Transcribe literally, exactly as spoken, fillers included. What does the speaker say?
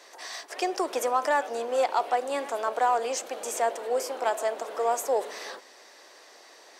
В Кентукки демократ, не имея оппонента, набрал лишь пятьдесят восемь процентов голосов.